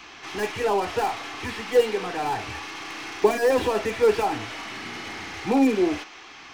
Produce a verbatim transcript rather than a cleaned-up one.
na kila wasaa tusijenge madaraja. Bwana Yesu asifiwe sana. Mungu